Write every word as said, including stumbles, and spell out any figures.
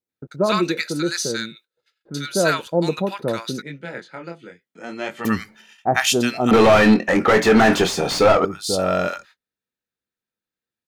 Xander gets to listen to themselves on the podcast in bed. How lovely. And they're from, from Ashton, Ashton underline in Greater Manchester. So that was uh,